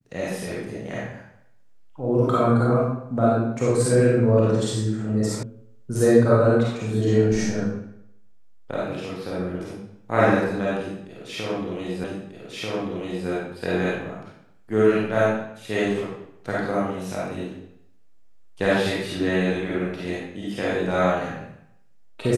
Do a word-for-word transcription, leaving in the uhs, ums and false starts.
En sevdiğin yani. Olur kanka. Ben çok severim bu arada çizgi film ismi. Zevk alarak çözeceğimi düşünüyorum. Ben de çok severdim. Hala dinler şey olduğunu izlerim. Severim abi. Görün ben şeye çok takılan bir insan değilim. Gerçekçiliğe ya da görüntüye. Hikaye daha önemli.